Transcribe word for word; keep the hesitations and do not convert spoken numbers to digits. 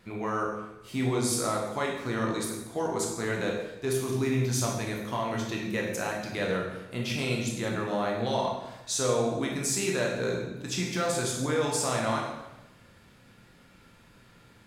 where he was uh, quite clear, or at least the court was clear, that this was leading to something if Congress didn't get its act together and change the underlying law. So we can see that the, the Chief Justice will sign on.